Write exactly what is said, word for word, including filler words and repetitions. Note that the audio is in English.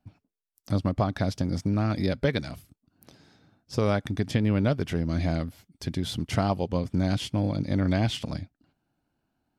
as my podcasting is not yet big enough so that I can continue another dream I have to do some travel, both national and internationally.